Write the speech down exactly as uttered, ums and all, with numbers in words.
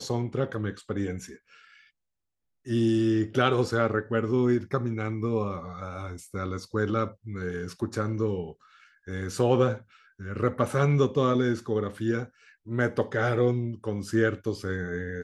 soundtrack a mi experiencia. Y claro, o sea, recuerdo ir caminando a, a, este, a la escuela eh, escuchando eh, Soda, eh, repasando toda la discografía. Me tocaron conciertos eh,